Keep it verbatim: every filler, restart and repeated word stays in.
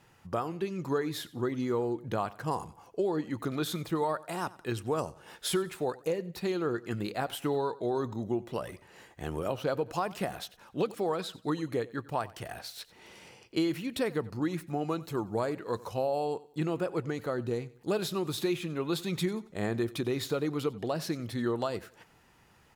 bounding grace radio dot com, or you can listen through our app as well. Search for Ed Taylor in the App Store or Google Play. And we also have a podcast. Look for us where you get your podcasts. If you take a brief moment to write or call, you know, that would make our day. Let us know the station you're listening to and if today's study was a blessing to your life.